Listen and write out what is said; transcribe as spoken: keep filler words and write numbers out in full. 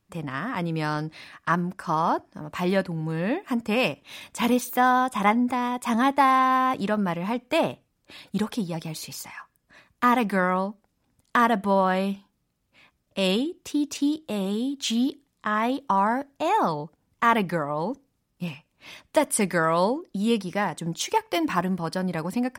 되나 아니면 암컷, 반려동물한테 잘했어, 잘한다, 장하다 이런 말을 할 때 이렇게 이야기할 수 있어요. Atta girl, atta boy, A T T A G I R L, atta girl. 예, that's a girl. 이 얘기가 좀 축약된 발음 버전이라고 생각하면